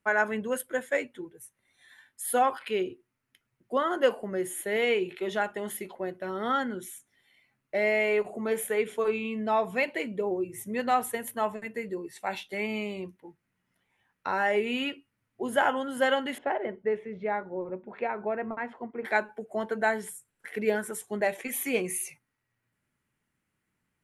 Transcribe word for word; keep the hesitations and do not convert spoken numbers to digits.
trabalhava em duas prefeituras. Só que, quando eu comecei, que eu já tenho cinquenta anos, é, eu comecei foi em noventa e dois, mil novecentos e noventa e dois, faz tempo. Aí, os alunos eram diferentes desses de agora, porque agora é mais complicado por conta das crianças com deficiência.